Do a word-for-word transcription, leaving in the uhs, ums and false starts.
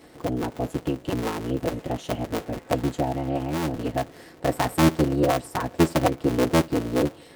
corona positive के मामले वडोदरा शहर में बढ़ता ही जा रहे हैं और यह प्रशासन के लिए और साथ ही शहर के लोगों के लिए